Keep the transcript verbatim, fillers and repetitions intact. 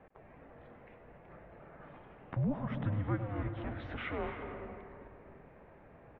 Плохо, что не в Америке, в США.